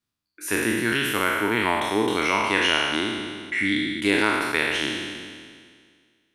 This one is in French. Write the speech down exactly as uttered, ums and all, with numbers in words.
Cette écurie fera courir entre autres Jean-Pierre Jarier, puis Gérard Bergier.